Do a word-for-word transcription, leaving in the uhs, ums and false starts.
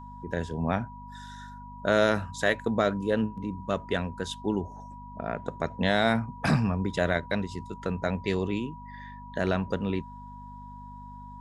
kita semua. Uh, saya kebagian di bab yang kesepuluh, uh, tepatnya membicarakan di situ tentang teori dalam penelitian